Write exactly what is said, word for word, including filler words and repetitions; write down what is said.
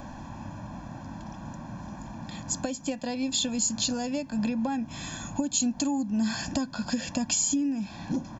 Спасти отравившегося человека грибами очень трудно, так как их токсины